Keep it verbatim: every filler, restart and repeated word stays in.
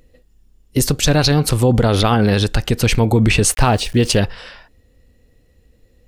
jest to przerażająco wyobrażalne, że takie coś mogłoby się stać, wiecie.